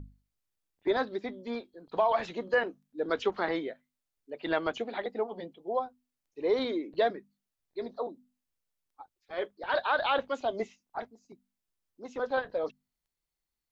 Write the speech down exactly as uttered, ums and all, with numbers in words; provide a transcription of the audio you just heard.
في ناس بتدي انطباع وحش جدا لما تشوفها هي، لكن لما تشوف الحاجات اللي هم بينتجوها تلاقيه جامد جامد قوي. فاهم؟ عارف مثلا ميسي، عارف ميسي ميسي مثلا انت لو